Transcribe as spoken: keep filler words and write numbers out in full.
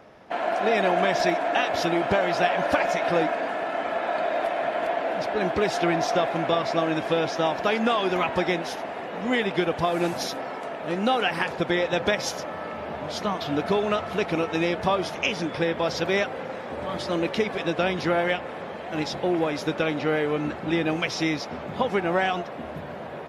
Lionel Messi absolutely buries that emphatically. It's been blistering stuff from Barcelona in the first half. They know they're up against really good opponents. They know they have to be at their best. Starts from the corner, flicking at the near post, isn't cleared by Sevilla. Barcelona keep it in the danger area, and it's always the danger area when Lionel Messi is hovering around.